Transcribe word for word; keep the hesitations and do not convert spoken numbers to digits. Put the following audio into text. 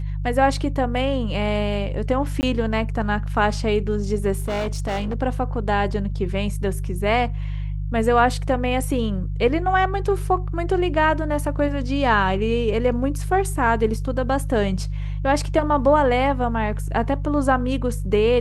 Mas eu acho que também, eh, eu tenho um filho, né, que tá na faixa aí dos dezessete, tá indo pra faculdade ano que vem, se Deus quiser. Mas eu acho que também, assim, ele não é muito, fo- muito ligado nessa coisa de I A. Ele, ele é muito esforçado, ele estuda bastante. Eu acho que tem uma boa leva, Marcos, até pelos amigos dele.